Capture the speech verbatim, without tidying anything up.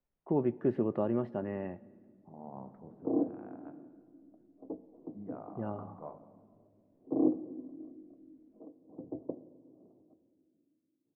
構びっくりすることありましたね。ああ、そうですよね。いやー、いやーなんか